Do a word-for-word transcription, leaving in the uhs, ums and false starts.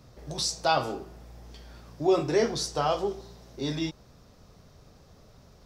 Gustavo. O André Gustavo, ele